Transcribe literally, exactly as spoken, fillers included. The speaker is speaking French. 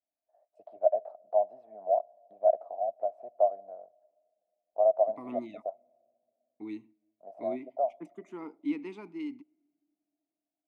c'est qu'il va être, dans dix-huit mois, il va être remplacé par une, euh, voilà, par une Par une I A. I A. Oui, Mais c'est oui. inquiétant. Est-ce que tu as il y a déjà des